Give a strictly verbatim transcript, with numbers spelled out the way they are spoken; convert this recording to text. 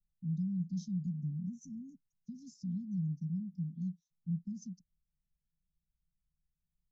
الموضوع منتشر جدًا، بس في في الصعيد يعني كمان كان إيه، كان الconcept